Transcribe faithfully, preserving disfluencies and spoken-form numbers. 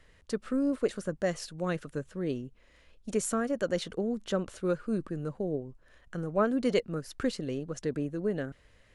To prove which was the best wife of the three, he decided that they should all jump through a hoop in the hall, and the one who did it most prettily was to be the winner.